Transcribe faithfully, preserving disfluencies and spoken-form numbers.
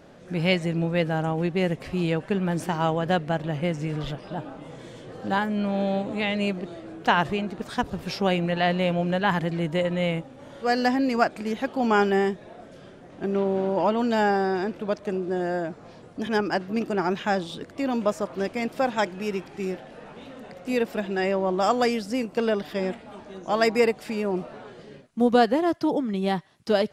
بهذه المبادرة ويبارك فيها وكل من سعى ودبر لهذه الرحلة، لأنه يعني بتعرفي أنت بتخفف شوي من الآلام ومن القهر اللي دقناه. ولا هني وقت اللي حكوا معنا إنه قالوا لنا أنتم بدكم نحن مقدمينكم على الحج، كثير انبسطنا، كانت فرحة كبيرة كثير كثير فرحنا يا والله. الله يجزيهم كل الخير والله يبارك فيهم. مبادرة أمنية تؤكد